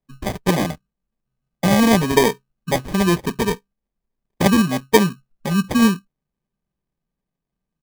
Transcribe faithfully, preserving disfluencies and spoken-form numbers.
ആരാണിവിടെ ഭക്ഷണ വേസ്റ്റ് ഇട്ടത്? അതിൽ മൊത്തം ഈച്ചയും